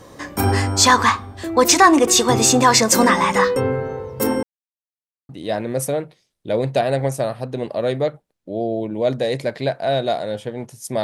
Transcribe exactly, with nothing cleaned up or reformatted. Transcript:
小妖怪，我知道那个奇怪的心跳声从哪来的。 يعني مثلا لو انت عينك مثلا على حد من قرايبك والوالده قالت لك لا لا انا شايف ان انت تسمع